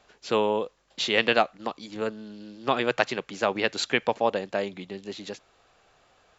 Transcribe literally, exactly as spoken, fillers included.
so she ended up not even not even touching the pizza. We had to scrape off all the entire ingredients then she just